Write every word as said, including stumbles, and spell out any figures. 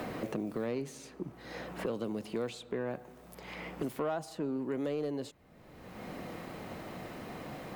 Grant them grace, fill them with your Spirit. And for us who remain in this